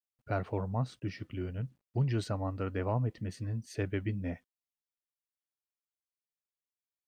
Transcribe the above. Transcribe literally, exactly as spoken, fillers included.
Performans düşüklüğünün bunca zamandır devam etmesinin sebebi ne?